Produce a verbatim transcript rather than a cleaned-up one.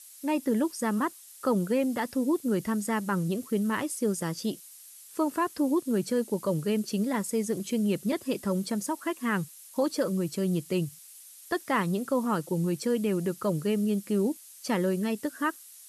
Ngay từ lúc ra mắt, cổng game đã thu hút người tham gia bằng những khuyến mãi siêu giá trị. Phương pháp thu hút người chơi của cổng game chính là xây dựng chuyên nghiệp nhất hệ thống chăm sóc khách hàng, hỗ trợ người chơi nhiệt tình. Tất cả những câu hỏi của người chơi đều được cổng game nghiên cứu, trả lời ngay tức khắc.